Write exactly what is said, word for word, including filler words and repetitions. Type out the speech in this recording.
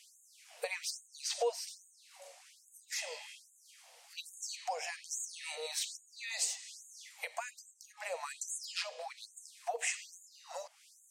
Римский исход. В общем, позже не исполнились, и поэтому проблема уже будет. В общем, ну,